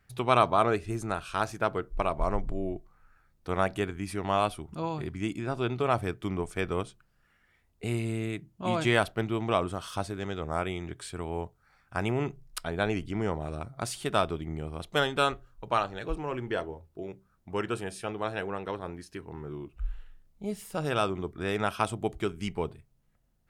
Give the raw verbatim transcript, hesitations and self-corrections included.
στο παραπάνω, δεν θέλεις να χάσει τα παραπάνω που το να κερδίσει η ομάδα σου. Oh. Επειδή είδα το δεν τον αφαιτούν το φέτος. Ε, oh. Και ας πέντου τον προλαλούσα, χάσετε με τον Άρη, δεν ξέρω εγώ. Αν, ήμουν, αν ήταν η δική μου η ομάδα, ασχετά το τι νιώθω. Ας πέναν ήταν ο Παναθηναϊκός με τον Ολυμπιακό, που μπορεί το συναισθήμα του Παναθηναϊκού να είναι κάπως αντίστοιχο με τους. Δεν θα θέλα τον, δηλαδή να χάσω από οποιοδήποτε.